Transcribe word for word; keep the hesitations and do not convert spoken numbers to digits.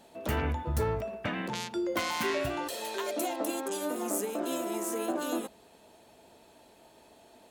I take it easy, easy, easy.